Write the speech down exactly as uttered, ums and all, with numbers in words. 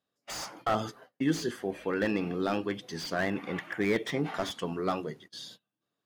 are useful for learning language design and creating custom languages.